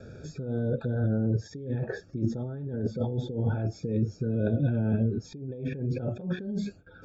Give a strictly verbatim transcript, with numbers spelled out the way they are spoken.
uh, C X Designer also has its uh, uh, simulations uh, functions.